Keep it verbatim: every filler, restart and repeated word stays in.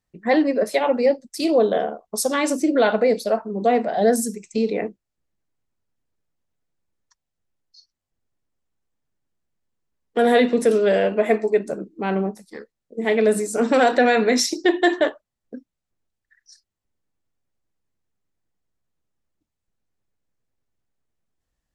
هل بيبقى في عربيات بتطير ولا اصل انا عايزه اطير بالعربيه بصراحه، الموضوع يبقى ألذ بكتير يعني. انا هاري بوتر آه، بحبه جدا، معلوماتك يعني، دي حاجه لذيذه. تمام ماشي.